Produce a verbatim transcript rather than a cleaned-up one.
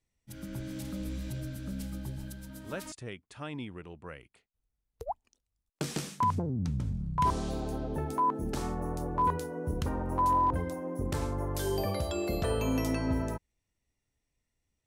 Let's take tiny riddle break.